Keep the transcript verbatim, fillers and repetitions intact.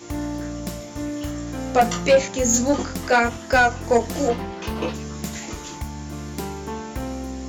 Подпевки звук ка-ка-ко-ку.